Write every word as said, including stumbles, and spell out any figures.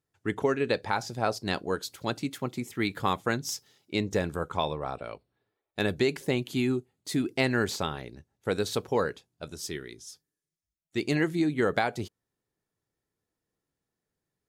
recorded at Passive House Network's twenty twenty-three conference in Denver, Colorado. And a big thank you to EnterSign for the support of the series. The interview you're about to hear